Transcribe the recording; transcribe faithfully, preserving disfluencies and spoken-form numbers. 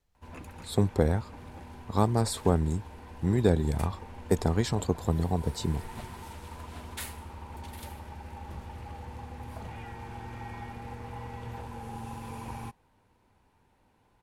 Son père, Ramaswamy Mudaliar, est un riche entrepreneur en bâtiment.